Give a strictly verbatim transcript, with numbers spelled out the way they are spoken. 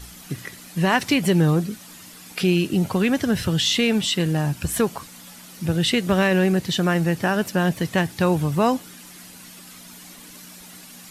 ואהבתי את זה מאוד, כי אם קוראים את המפרשים של הפסוק, בראשית ברא אלוהים את השמיים ואת הארץ, והארץ הייתה תוהו ובוהו,